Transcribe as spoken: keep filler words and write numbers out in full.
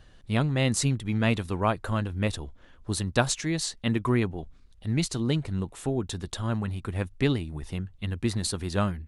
The young man seemed to be made of the right kind of metal, was industrious and agreeable, and Mister Lincoln looked forward to the time when he could have Billy with him in a business of his own.